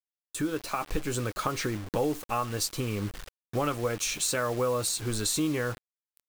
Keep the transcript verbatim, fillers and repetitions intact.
two of the top pitchers in the country, both on this team, one of which, Sarah Willis, who's a senior,